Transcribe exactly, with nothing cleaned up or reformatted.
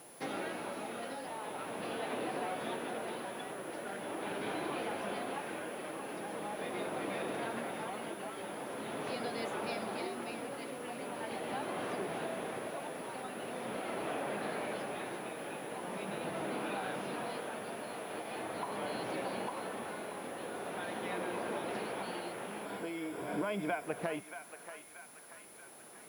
Range of applications.